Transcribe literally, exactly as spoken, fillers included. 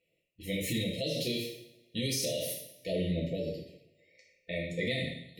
If you want to feel more positive, you yourself got to be more positive. And again,